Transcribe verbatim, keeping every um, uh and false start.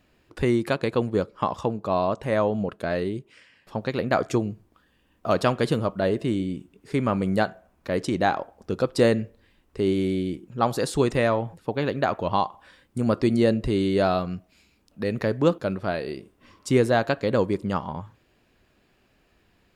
thì các cái công việc họ không có theo một cái phong cách lãnh đạo chung. Ở trong cái trường hợp đấy thì khi mà mình nhận cái chỉ đạo từ cấp trên thì Long sẽ xuôi theo phong cách lãnh đạo của họ. Nhưng mà tuy nhiên thì uh, đến cái bước cần phải chia ra các cái đầu việc nhỏ.